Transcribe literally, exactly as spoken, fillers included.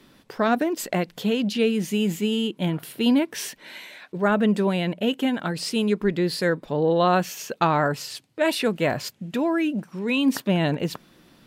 Province at K J Z Z in Phoenix. Robin Doyen Aiken, our senior producer, plus our special guest, Dory Greenspan, is